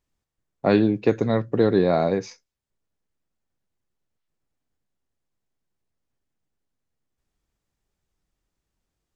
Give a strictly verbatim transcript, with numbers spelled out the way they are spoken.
Hay que tener prioridades.